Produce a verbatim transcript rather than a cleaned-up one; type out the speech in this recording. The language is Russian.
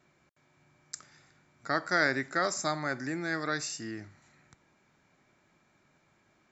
какая река самая длинная в россии